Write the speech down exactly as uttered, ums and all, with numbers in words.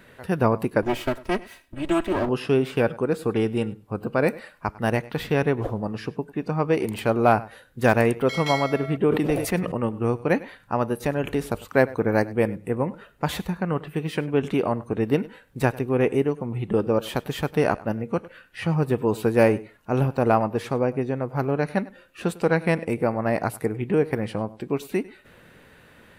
দাওয়াতি কাজের স্বার্থে ভিডিওটি অবশ্যই শেয়ার করে ছড়িয়ে দিন। হতে পারে আপনার একটা শেয়ারে বহু মানুষ উপকৃত হবে ইনশাল্লাহ। যারা এই প্রথম আমাদের ভিডিওটি দেখছেন অনুগ্রহ করে আমাদের চ্যানেলটি সাবস্ক্রাইব করে রাখবেন এবং পাশে থাকা নোটিফিকেশন বেলটি অন করে দিন, যাতে করে এরকম ভিডিও দেওয়ার সাথে সাথে আপনার নিকট সহজে পৌঁছে যায়। আল্লাহ তাআলা আমাদের সবাইকে যেন ভালো রাখেন, সুস্থ রাখেন, এই কামনায় আজকের ভিডিও এখানে সমাপ্তি করছি।